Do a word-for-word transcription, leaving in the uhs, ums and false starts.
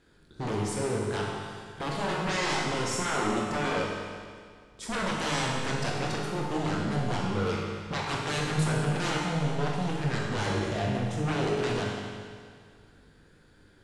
เลเซอร์ครับเราทราบว่าเลเซอร์หรือมิเตอร์ช่วยในการกำจัดวัชพืชได้อย่างแม่นยำเลยเหมาะกับการทำสวนต้นไม้ที่มีเนื้อที่ขนาดใหญ่แถมยังช่วยประหยัด